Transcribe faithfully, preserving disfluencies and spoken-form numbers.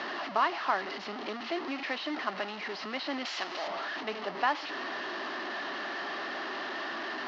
ByHeart is an infant nutrition company whose mission is simple: make the best